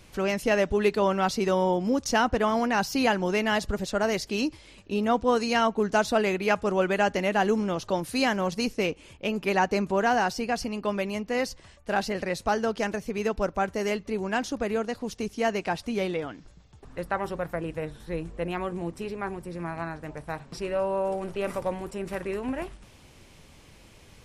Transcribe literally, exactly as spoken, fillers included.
afluencia de público no ha sido mucha, pero aún así Almudena es profesora de esquí y no podía ocultar su alegría por volver a tener alumnos. Confía, nos dice, en que la temporada siga sin inconvenientes tras el respaldo que han recibido por parte del Tribunal Superior de Justicia de Castilla y León. Estamos súper felices, sí. Teníamos muchísimas, muchísimas ganas de empezar. Ha sido un tiempo con mucha incertidumbre.